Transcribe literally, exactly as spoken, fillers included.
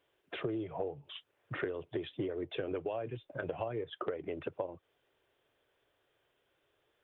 Three holes drilled this year return the widest and the highest grade interval.